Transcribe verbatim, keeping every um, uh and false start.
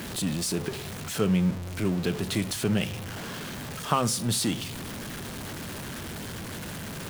betydelse för min broder betytt för mig. Hans musik